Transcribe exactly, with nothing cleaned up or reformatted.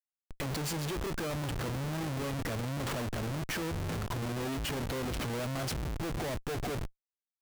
Entonces yo creo que vamos por muy buen camino, falta mucho, como lo he dicho en todos los programas, poco a poco